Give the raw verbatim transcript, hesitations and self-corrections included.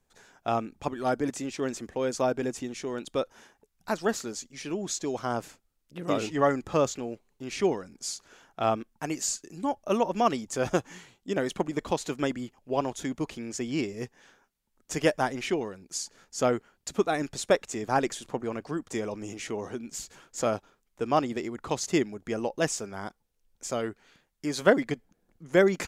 um, public liability insurance, employers' liability insurance. But as wrestlers, you should all still have your own, your own personal insurance. Um, and it's not a lot of money to, you know, it's probably the cost of maybe one or two bookings a year to get that insurance. So to put that in perspective, Alex was probably on a group deal on the insurance. So the money that it would cost him would be a lot less than that. So it was a very good, very